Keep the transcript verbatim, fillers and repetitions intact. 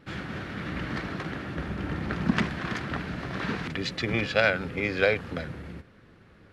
This thing is, and he is right man.